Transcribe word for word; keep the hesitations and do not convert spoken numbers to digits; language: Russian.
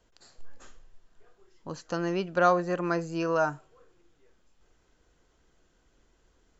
установить браузер mozilla